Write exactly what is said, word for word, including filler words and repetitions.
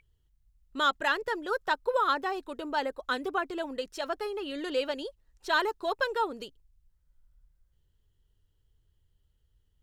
మా ప్రాంతంలో తక్కువ ఆదాయ కుటుంబాలకు అందుబాటులో ఉండే చవకైన ఇళ్ళు లేవని చాలా కోపంగా ఉంది.